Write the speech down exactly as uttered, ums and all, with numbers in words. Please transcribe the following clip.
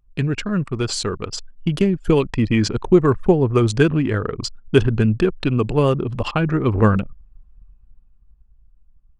In return for this service, he gave Philoctetes a quiver full of those deadly arrows that had been dipped in the blood of the Hydra of Lerna.